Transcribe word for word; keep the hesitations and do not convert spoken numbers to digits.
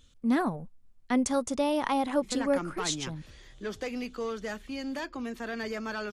No. Until today, I had hoped you were a Christian. Los técnicos de Hacienda comenzarán a llamar a los